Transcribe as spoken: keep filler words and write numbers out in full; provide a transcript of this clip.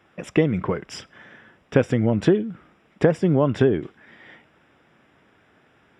It's Gaming Quotes. Testing one, two. Testing one, two.